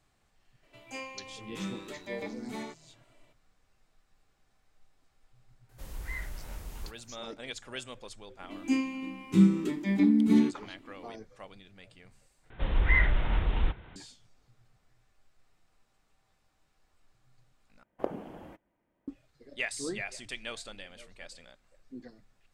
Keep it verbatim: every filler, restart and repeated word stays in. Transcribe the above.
Which is charisma. I think it's charisma plus willpower. Which is a macro we probably need to make you. No. Yes, yes, you take no stun damage from casting that. Okay.